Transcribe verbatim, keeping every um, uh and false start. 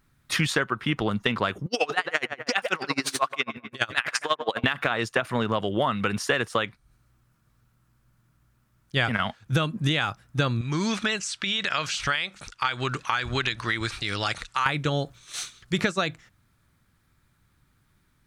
two separate people and think like, whoa, that guy definitely is fucking yeah. max level, and that guy is definitely level one. But instead, it's like, yeah, you know, the yeah the movement speed of strength. I would I would agree with you. Like I don't because like